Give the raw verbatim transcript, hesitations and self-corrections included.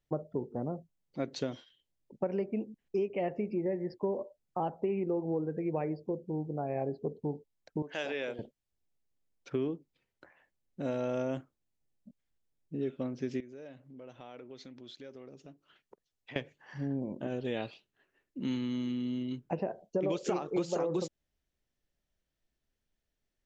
मत थूक, है ना। अच्छा। पर लेकिन एक ऐसी चीज है जिसको आते ही लोग बोल देते कि भाई इसको थूक ना यार, इसको थूक थूक अरे यार, थू आ, ये कौन सी चीज है? बड़ा हार्ड क्वेश्चन पूछ लिया थोड़ा सा। हम्म अरे यार। हम्म, अच्छा चलो, गुस्सा एक एक बार गुस्सा और गुस्सा।